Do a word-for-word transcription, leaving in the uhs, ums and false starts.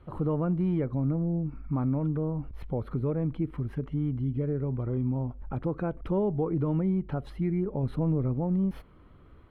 خداوندی یگانه و منان را سپاسگزاریم که فرصتی دیگری را برای ما عطا کرد تا با ادامه تفسیر آسان و روانی